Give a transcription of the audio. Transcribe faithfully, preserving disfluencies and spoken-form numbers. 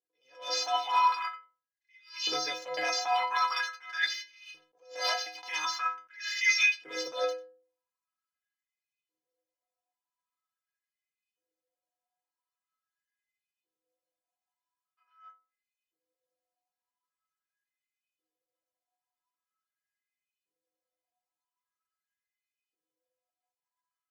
Em relação a crianças e a criação de programas progressistas, você acha que criança precisa de privacidade?